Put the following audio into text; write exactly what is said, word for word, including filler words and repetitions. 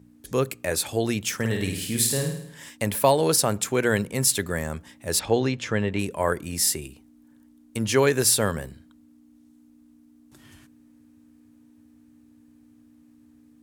Facebook as Holy Trinity Houston, and follow us on Twitter and Instagram as Holy Trinity R E C. Enjoy the sermon.